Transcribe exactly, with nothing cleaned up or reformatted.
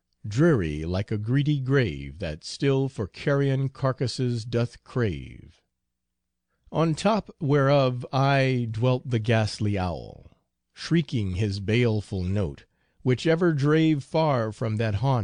Dreary like a greedy grave, That still for carrion carcasses doth crave; On top whereof aye dwelt the ghastly owl, Shrieking his baleful note, which ever drave Far from that haunt.